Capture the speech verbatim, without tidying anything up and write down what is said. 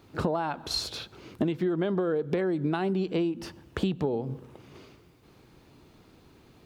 collapsed. And if you remember, it buried ninety-eight people.